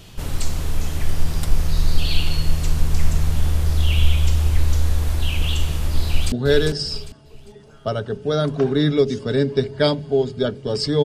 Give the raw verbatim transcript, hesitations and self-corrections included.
Mujeres para que puedan cubrir los diferentes campos de actuación.